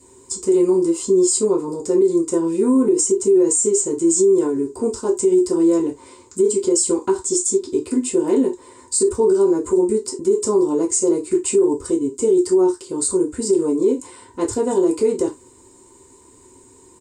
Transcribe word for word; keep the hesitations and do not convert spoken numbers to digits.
Petit élément de définition avant d'entamer l'interview, le C T E A C, ça désigne le contrat territorial d'éducation artistique et culturelle. Ce programme a pour but d'étendre l'accès à la culture auprès des territoires qui en sont le plus éloignés à travers l'accueil d'artistes